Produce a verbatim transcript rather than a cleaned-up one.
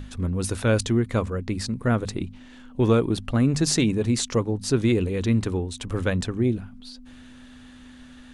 Bottman was the first to recover at decent gravity, although it was plain to see that he struggled severely at intervals to prevent a relapse.